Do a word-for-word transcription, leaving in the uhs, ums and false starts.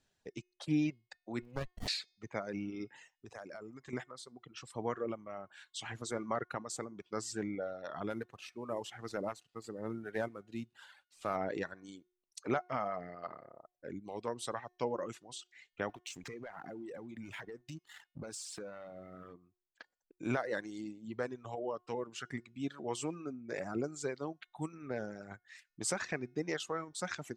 الكيد والنكش بتاع ال... بتاع الاعلانات اللي احنا مثلا ممكن نشوفها بره، لما صحيفه زي الماركه مثلا بتنزل آه، اعلان لبرشلونه، او صحيفه زي الاس بتنزل اعلان لريال مدريد. فيعني لا، آه، الموضوع بصراحه اتطور قوي في مصر. يعني ما كنتش متابع قوي قوي الحاجات دي، بس آه، لا يعني يبان ان هو اتطور بشكل كبير، واظن ان اعلان زي ده ممكن يكون آه، مسخن الدنيا شويه ومسخف